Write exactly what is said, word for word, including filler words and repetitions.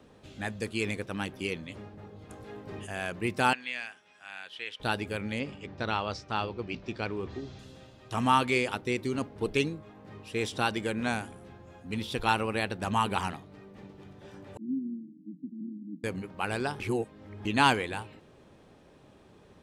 නැද්ද කියන එක තමයි තියෙන්නේ. බ්‍රිතාන්‍ය ශ්‍රේෂ්ඨාධිකරණයේ එක්තරා අවස්ථාවක විත්තිකරුවෙකු තමාගේ අතේ තියුණ පොතෙන් ශ්‍රේෂ්ඨාධිකරණ විනිශ්චයකාරවරයාට දමා ගහනවා. බලලා ෂෝ දිනා වෙලා